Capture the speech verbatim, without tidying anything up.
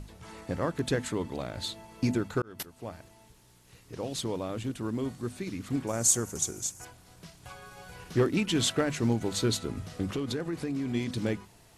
and architectural glass, either curved or flat. It also allows you to remove graffiti from glass surfaces. Your Aegis scratch removal system includes everything you need to make